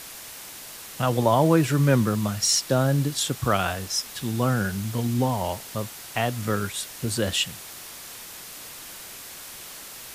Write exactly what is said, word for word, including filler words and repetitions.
I will always remember my stunned surprise to learn the law of adverse possession.